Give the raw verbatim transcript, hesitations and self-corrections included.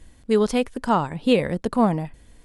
We will take the car here at the corner.